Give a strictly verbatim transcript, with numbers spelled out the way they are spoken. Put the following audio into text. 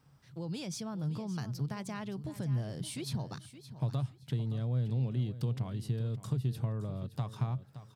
我们也希望能够满足大家这个部分的需求吧。好的，这一年我也努努力多找一些科学圈的大咖，